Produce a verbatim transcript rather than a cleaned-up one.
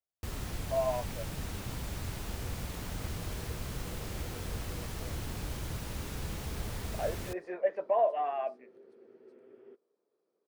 Oh, okay. It's, it's, it's about um,